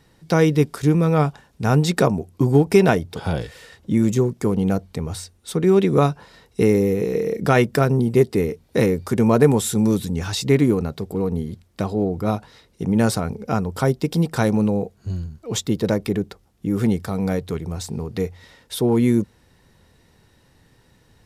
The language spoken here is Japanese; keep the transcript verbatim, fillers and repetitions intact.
態で車が何時間も動けないという状況になってます。それよりは、えー、外環に出て、えー、車でもスムーズに走れるようなところに行った方が、えー、皆さんあの快適に買い物をしていただけるというふうに考えておりますので、そういう